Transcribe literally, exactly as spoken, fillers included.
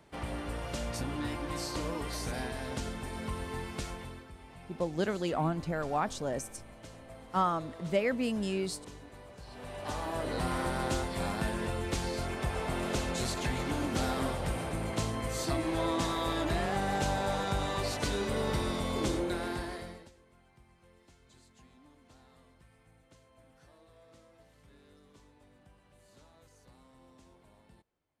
to make me so sad. People literally on terror watch lists. Um, they're being used.